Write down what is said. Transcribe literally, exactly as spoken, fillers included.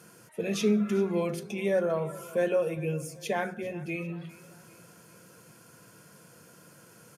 finishing two votes clear of fellow Eagles champion Dean